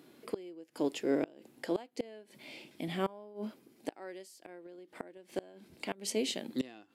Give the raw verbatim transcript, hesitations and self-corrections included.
with Cultura Collective, and how the artists are really part of the conversation. Yeah.